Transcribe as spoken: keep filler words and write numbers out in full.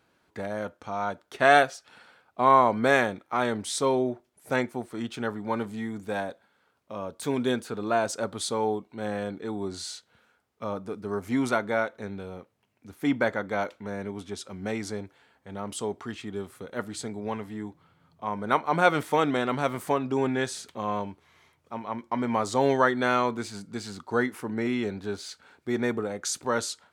Dad Podcast. Oh man, I am so thankful for each and every one of you that uh, tuned in to the last episode. Man, it was uh, the the reviews I got and the the feedback I got. Man, it was just amazing, and I'm so appreciative for every single one of you. Um, and I'm I'm having fun, man. I'm having fun doing this. Um, I'm I'm I'm in my zone right now. This is this is great for me, and just being able to express